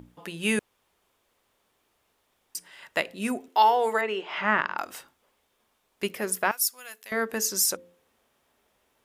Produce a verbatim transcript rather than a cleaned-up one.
use that you already have, because that's what a therapist is supposed to do.